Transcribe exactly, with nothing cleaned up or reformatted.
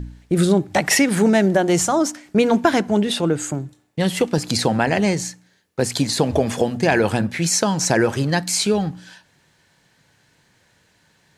Ils vous ont taxé vous-même d'indécence, mais ils n'ont pas répondu sur le fond. Bien sûr, parce qu'ils sont mal à l'aise, parce qu'ils sont confrontés à leur impuissance, à leur inaction.